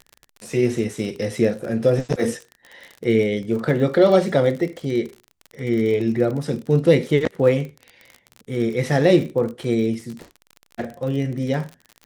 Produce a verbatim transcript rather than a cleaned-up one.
Sí, sí, sí, es cierto. Entonces, pues, eh, yo, cre- yo creo básicamente que, eh, el, digamos, el punto de quiebre fue, eh, esa ley, porque si- hoy en día